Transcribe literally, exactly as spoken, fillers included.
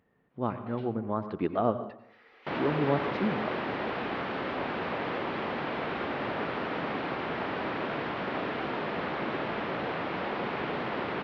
Why, no woman wants to be loved. She only wants to love.